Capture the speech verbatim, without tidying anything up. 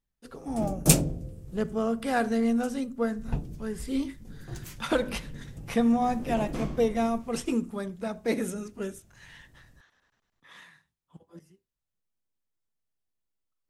Es como, ¿le puedo quedar debiendo cincuenta? Pues sí, porque ¿qué me voy a quedar acá pegado por cincuenta pesos? Pues, oye,